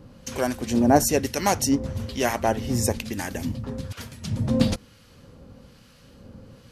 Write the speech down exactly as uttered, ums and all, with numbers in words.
Shukrani kujiunga nasi hadi tamati ya habari hizi za kibinadamu.